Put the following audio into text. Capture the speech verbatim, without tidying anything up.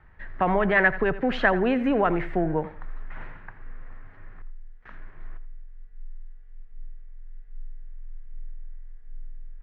pamoja na kuepusha wizi wa mifugo.